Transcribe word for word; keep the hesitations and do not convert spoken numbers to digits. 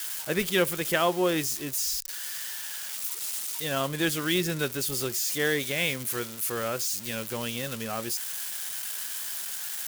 I think, you know, for the Cowboys, it's, you know, I mean, there's a reason that this was a scary game for for us, you know, going in. I mean, obviously,